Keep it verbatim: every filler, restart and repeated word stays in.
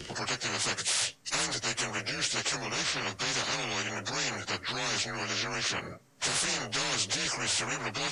for protective effects, and they can reduce the accumulation of beta amyloid in the brain that drives neurodegeneration. Caffeine does decrease cerebral blood